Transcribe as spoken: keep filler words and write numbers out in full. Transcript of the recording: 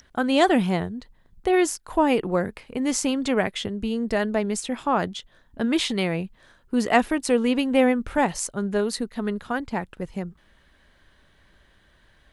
On the other hand, there is quiet work in the same direction being done by Mister Hodge, a missionary, whose efforts are leaving their impress on those who come in contact with him.